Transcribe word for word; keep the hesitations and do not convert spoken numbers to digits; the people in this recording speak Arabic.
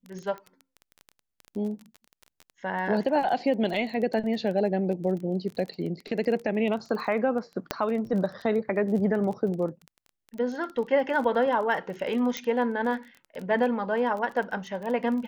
بالظبط. مم. ف وهتبقى افيد من اي حاجه تانية شغاله جنبك برضو وانتي بتاكلي. انت كده كده بتعملي نفس الحاجه بس بتحاولي انت تدخلي حاجات جديده لمخك برضو. بالظبط، وكده كده بضيع وقت، فايه المشكله ان انا بدل ما اضيع وقت ابقى مشغله جنبي